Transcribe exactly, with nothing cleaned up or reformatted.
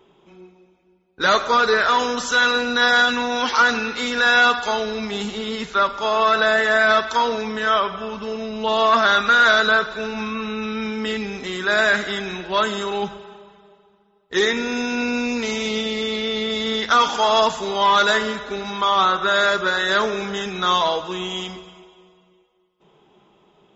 لقد أرسلنا نوحا إلى قومه فقال يا قوم اعبدوا الله ما لكم من إله غيره إني أخاف عليكم عذاب يوم عظيم